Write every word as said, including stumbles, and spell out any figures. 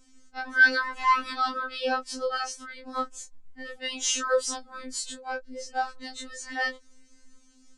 I'm regular family over me up to the last three months, and it made sure of some roots to wipe his knocked into his head.